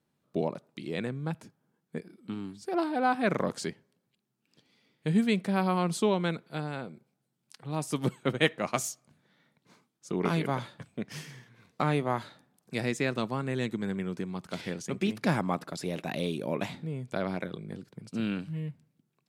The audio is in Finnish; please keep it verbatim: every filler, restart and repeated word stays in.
puolet pienemmät. Mm. Siellä elää herroiksi. Ja Hyvinkäähän on Suomen äh, Las Vegas. Suurin Aivan. Aivan. Ja hei, sieltä on vaan neljänkymmenen minuutin matka Helsinkiin. No pitkähän matka sieltä ei ole. Niin, tai vähän reilu neljäkymmentä minuuttia. Mm. Mm.